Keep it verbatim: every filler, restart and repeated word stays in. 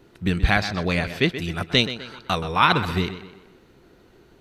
been passing away at fifty, and I think a lot of it